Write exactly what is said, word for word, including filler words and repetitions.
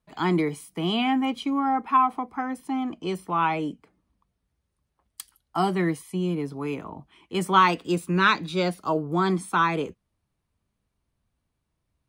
understand that you are a powerful person, it's like others see it as well. It's like it's not just a one-sided